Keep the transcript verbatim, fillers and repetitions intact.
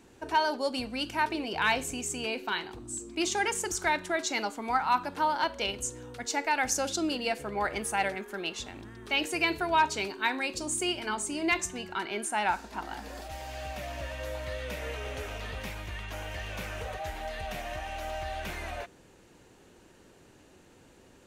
Acapella will be recapping the I C C A finals. Be sure to subscribe to our channel for more acapella updates or check out our social media for more insider information. Thanks again for watching. I'm Rachel C, and I'll see you next week on Inside Acapella.